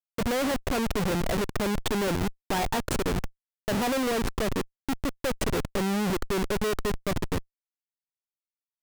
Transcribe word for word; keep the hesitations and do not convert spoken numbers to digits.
It may have come to him as it comes to many, by accident, but having once got it, he perfected it and used it whenever it was possible.